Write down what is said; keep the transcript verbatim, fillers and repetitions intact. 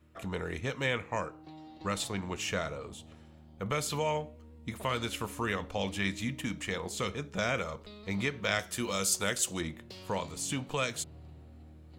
documentary Hitman Hart, Wrestling with Shadows. And best of all, you can find this for free on Paul J's YouTube channel, so hit that up and get back to us next week for all the suplex,